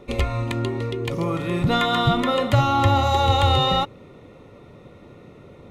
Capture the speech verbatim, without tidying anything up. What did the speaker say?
Guru Ramdas.